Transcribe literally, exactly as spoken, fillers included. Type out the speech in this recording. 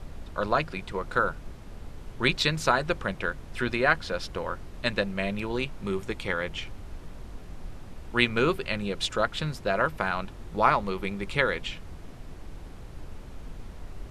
are likely to occur. Reach inside the printer through the access door and then manually move the carriage. Remove any obstructions that are found while moving the carriage.